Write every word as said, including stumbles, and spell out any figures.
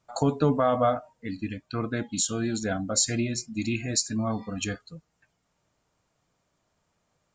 Makoto Baba, el director de episodios de ambas series, dirige este nuevo proyecto.